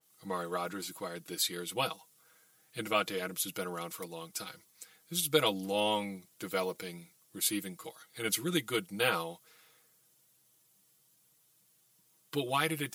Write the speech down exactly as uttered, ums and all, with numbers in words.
Amari Rodgers acquired this year as well. And Davante Adams has been around for a long time. This has been a long developing receiving core. And it's really good now. But why did it